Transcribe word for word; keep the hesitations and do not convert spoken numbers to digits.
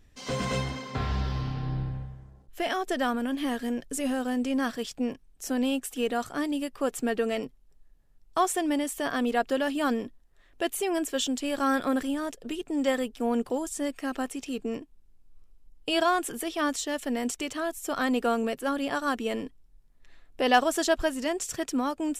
Verehrte Damen und Herren, Sie hören die Nachrichten. Zunächst jedoch einige Kurzmeldungen. Außenminister Amir Abdullahian: Beziehungen zwischen Teheran und Riad bieten der Region große Kapazitäten. Irans Sicherheitschef nennt Details zur Einigung mit Saudi-Arabien. Belarussischer Präsident tritt morgen